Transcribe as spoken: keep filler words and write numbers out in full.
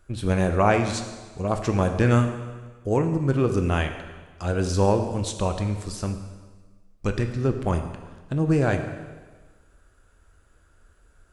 When I rise or after my dinner or in the middle of the night, I resolve on starting for some particular point and away I go.